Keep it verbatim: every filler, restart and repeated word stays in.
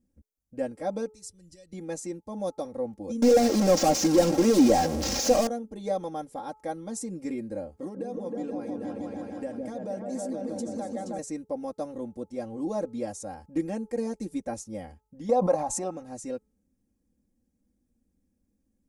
dan kabel tis menjadi mesin pemotong rumput. Inilah inovasi yang brilian. Seorang pria memanfaatkan mesin grinder, roda mobil mainan, dan kabel tis menciptakan mesin pemotong rumput yang luar biasa. Dengan kreativitasnya, dia berhasil menghasilkan